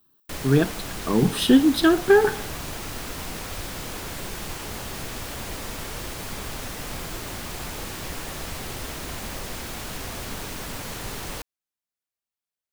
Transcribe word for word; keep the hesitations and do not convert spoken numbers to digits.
Ripped ocean jumper?